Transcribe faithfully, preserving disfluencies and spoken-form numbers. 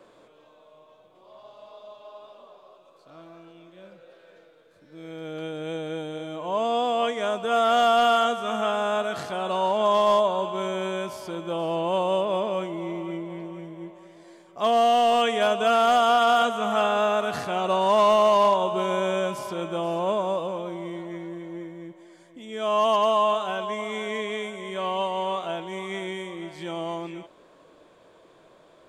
آید از هر خراب صدایی، آید از هر خراب صدایی. یا علی یا علی جان